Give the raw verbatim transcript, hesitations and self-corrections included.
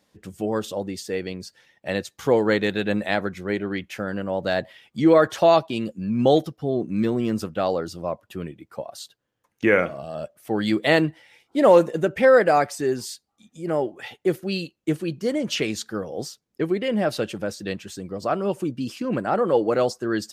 divorce, all these savings, and it's prorated at an average rate of return and all that, you are talking multiple millions of dollars of opportunity cost. Yeah. Uh, for you. And, you know, the, the paradox is, you know, if we, if we didn't chase girls, if we didn't have such a vested interest in girls, I don't know if we'd be human. I don't know what else there is